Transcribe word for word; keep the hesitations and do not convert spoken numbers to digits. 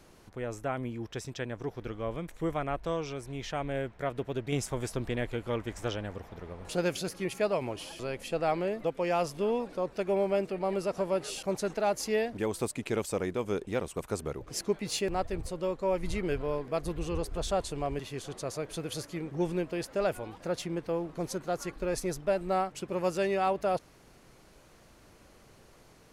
pojazdami i uczestniczenia w ruchu drogowym wpływa na to, że zmniejszamy prawdopodobieństwo wystąpienia jakiegokolwiek zdarzenia w ruchu drogowym? Przede wszystkim świadomość, że jak wsiadamy do pojazdu, to od tego momentu mamy zachować koncentrację. Białostocki kierowca rajdowy Jarosław Kazberuk. Skupić się na tym, co dookoła widzimy, bo bardzo dużo rozpraszaczy mamy w dzisiejszych czasach. Przede wszystkim głównym to jest telefon. Tracimy tą koncentrację, która jest niezbędna przy prowadzeniu auta.